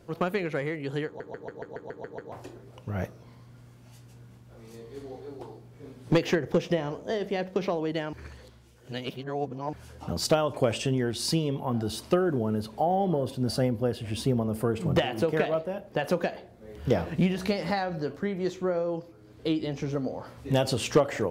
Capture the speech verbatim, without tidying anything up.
With my fingers right here, you'll hear it. Right. I mean, it, it will, it will make sure to push down. If you have to push all the way down, and then you can roll it on. Now, style question, your seam on this third one is almost in the same place as your seam on the first one. That's okay. Do you care about that? That's okay. Yeah. You just can't have the previous row eight inches or more. And that's a structural.